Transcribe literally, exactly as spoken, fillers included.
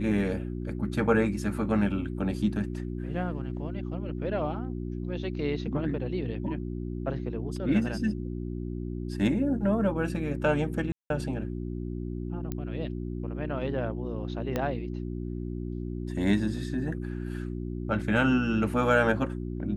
que escuché por ahí que se fue con el conejito este. Mira, con el conejo, no me lo esperaba. Yo pensé que ese conejo era libre, mira. Parece que le gusta Sí, la sí, grande. sí. Sí, no, pero parece que está bien feliz la señora. Ah, no, bueno, bien. Por lo menos ella pudo salir de ahí, ¿viste? Sí, sí, sí, sí, sí. Al final lo fue para mejor.